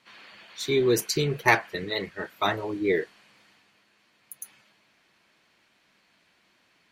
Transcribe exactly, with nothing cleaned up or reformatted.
She was team captain in her final year.